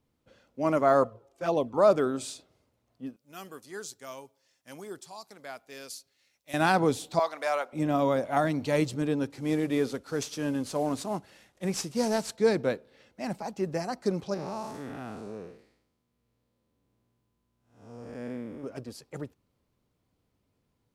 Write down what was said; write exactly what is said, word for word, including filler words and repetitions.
one of our fellow brothers a number of years ago, and we were talking about this, and I was talking about, you know, our engagement in the community as a Christian and so on and so on. And he said, yeah, that's good, but man, if I did that, I couldn't play. I just, everything.